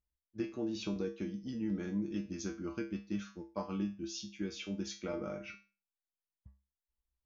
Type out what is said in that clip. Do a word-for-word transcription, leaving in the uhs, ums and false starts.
Des conditions d'accueil inhumaines et des abus répétés font parler de situation d'esclavage.